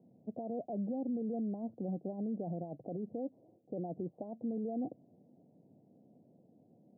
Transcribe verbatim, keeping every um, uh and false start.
સરકારે અગિયાર million mask વહેંચવાની જાહેરાત કરી છે, જેમાંથી સાત મિલિયન